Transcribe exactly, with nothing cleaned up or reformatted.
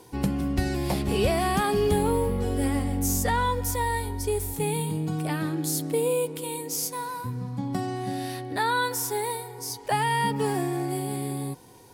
Yeah, I know that sometimes you think I'm speaking some nonsense, babbling.